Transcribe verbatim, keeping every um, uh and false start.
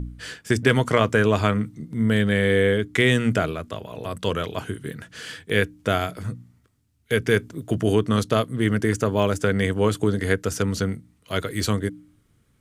Siis demokraateillahan menee kentällä tavallaan todella hyvin, että et, et, kun puhut noista viime tiistain vaaleista, niin niihin voisi kuitenkin heittää semmoisen aika isonkin